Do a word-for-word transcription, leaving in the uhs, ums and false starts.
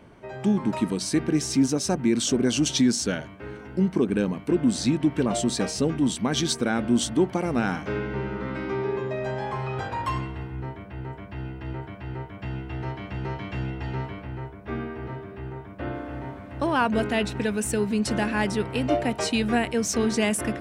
Tudo o que você precisa saber sobre a Justiça. Um programa produzido pela Associação dos Magistrados do Paraná. Olá, boa tarde para você, ouvinte da Rádio Educativa. Eu sou Jéssica